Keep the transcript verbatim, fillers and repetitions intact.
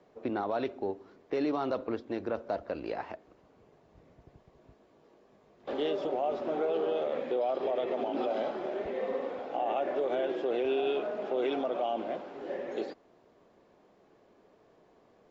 नाबालिग को तेलीबांधा पुलिस ने गिरफ्तार कर लिया है। ये सुभाष नगर दीवारपारा का मामला है। आहत जो है सोहेल सोहेल मरकाम है।